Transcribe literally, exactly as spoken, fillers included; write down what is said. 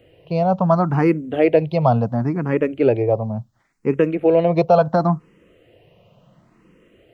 कि है ना, तो मतलब ढाई ढाई टंकी मान लेते हैं, ठीक है, ढाई टंकी लगेगा तुम्हें। एक टंकी फुल होने में कितना लगता है तो?